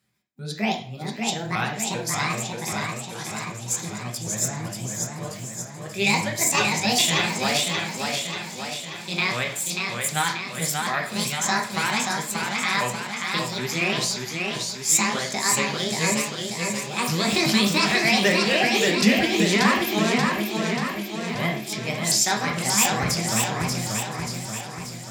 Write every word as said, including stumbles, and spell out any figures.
It was great, you know, it was great. Show back, show back, show back, show back. Dude, that's what the translation is. You know, you know, it's not, it's not marketing on product, it's not how users sell to other users. That's literally the doing the job for you. To get someone to sell it to